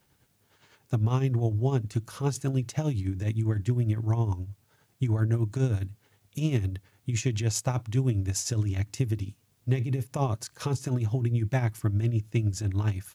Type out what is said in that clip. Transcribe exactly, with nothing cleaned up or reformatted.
The mind will want to constantly tell you that you are doing it wrong, you are no good, and you should just stop doing this silly activity. Negative thoughts constantly holding you back from many things in life.